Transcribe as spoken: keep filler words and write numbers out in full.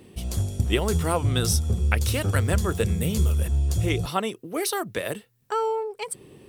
The only problem is I can't remember the name of it. Hey, honey, where's our bed? Oh, it's